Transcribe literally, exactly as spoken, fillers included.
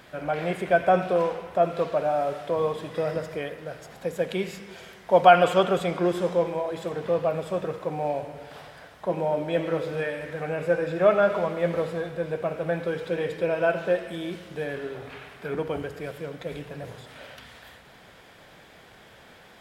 Magnífica tanto, tanto para todos y todas las que, las que estáis aquí, como para nosotros incluso, como, y sobre todo para nosotros como, como miembros de, de la Universidad de Girona, como miembros de, del Departamento de Historia e Historia del Arte y del, del grupo de investigación que aquí tenemos.